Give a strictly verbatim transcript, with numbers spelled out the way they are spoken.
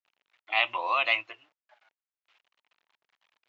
Hai bữa đang tính